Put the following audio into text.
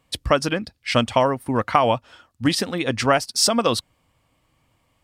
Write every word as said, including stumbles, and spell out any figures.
President Shuntaro Furukawa recently addressed some of those